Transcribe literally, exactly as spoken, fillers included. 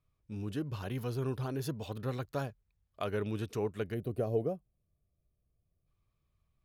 مجھے بھاری وزن اٹھانے سے بہت ڈر لگتا ہے۔ اگر مجھے چوٹ لگ گئی تو کیا ہوگا؟